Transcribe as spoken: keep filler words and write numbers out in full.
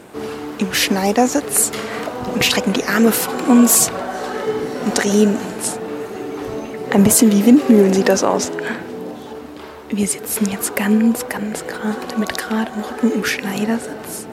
im Schneidersitz und strecken die Arme vor uns und drehen uns. Ein bisschen wie Windmühlen sieht das aus. Wir sitzen jetzt ganz, ganz gerade mit geradem Rücken im Schneidersitz.